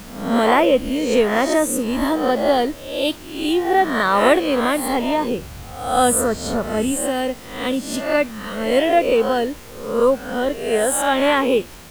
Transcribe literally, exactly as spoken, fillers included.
मला येथील जेवणाच्या सुविधांबद्दल एक तीव्र नावड निर्माण झाली आहे. अस्वच्छ परिसर आणि चिकट घाणेरडे टेबल खरोखर किळसवाणे आहेत.